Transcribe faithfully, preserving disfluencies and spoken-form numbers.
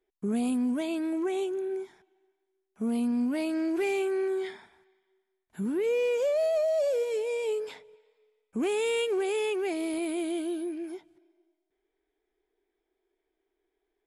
Ring, ring, ring. Ring, ring, ring. Ring. Ring, ring, ring.